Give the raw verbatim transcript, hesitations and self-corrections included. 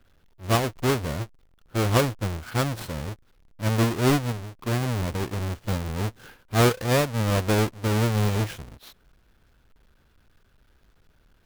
Valkova, her husband Shamso, and the aged grandmother in the family are admirable delineations.